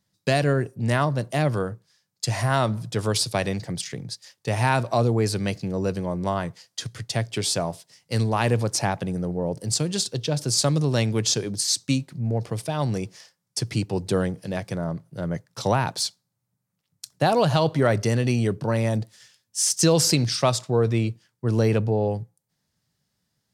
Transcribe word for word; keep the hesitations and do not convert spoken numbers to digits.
better now than ever to have diversified income streams, to have other ways of making a living online, to protect yourself in light of what's happening in the world. And so I just adjusted some of the language so it would speak more profoundly to people during an economic collapse. That'll help your identity, your brand, still seem trustworthy, relatable,